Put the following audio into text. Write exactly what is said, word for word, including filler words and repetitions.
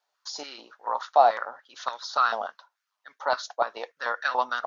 sea or a fire, he fell silent, impressed by the, their elemental